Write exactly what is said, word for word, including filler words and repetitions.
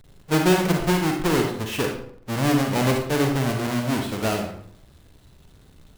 They then completely pillaged the ship, removing almost everything of any use or value.